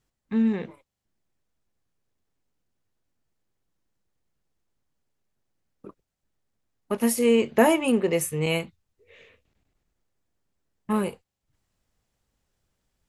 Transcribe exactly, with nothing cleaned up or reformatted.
うん。私、ダイビングですね。はい。